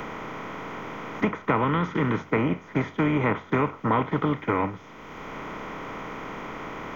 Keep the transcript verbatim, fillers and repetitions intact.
Six governors in the state's history have served multiple terms.